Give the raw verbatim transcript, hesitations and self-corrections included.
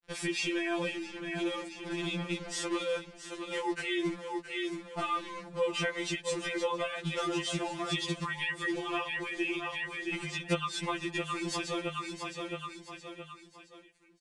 Efficiently, European, European, um, road championships and things like that, you know, just, you know, just to bring everyone up with it, because it does make a difference,